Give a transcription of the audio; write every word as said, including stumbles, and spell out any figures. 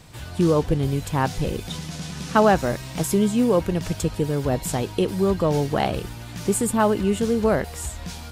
you open a new tab page. However, as soon as you open a particular website, it will go away. This is how it usually works.